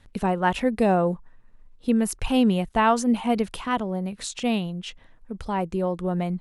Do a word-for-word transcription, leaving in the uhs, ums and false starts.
If I let her go, he must pay me a thousand head of cattle in exchange," replied the old woman.